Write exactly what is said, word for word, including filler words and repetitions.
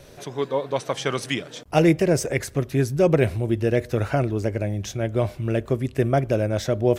Cuchu do, dostaw się rozwijać. Ale i teraz eksport jest dobry, mówi dyrektor handlu zagranicznego Mlekowity Magdalena Szabłowska.